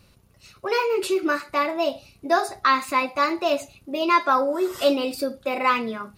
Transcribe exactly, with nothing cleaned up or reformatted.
Unas noches más tarde, dos asaltantes ven a Paul en el subterráneo.